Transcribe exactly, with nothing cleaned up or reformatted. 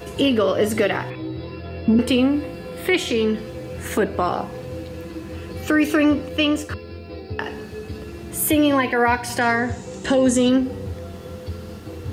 Eagle is good at hunting, fishing, football. Three th things: singing like a rock star, posing,